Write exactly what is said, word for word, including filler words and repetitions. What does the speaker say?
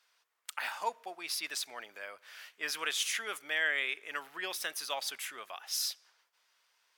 I hope what we see this morning, though, is what is true of Mary in a real sense is also true of us.